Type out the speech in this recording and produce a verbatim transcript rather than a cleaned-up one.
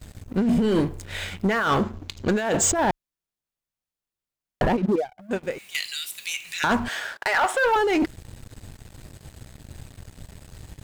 Mm-hmm. Now, that said, that idea of getting off the beaten path, I also want to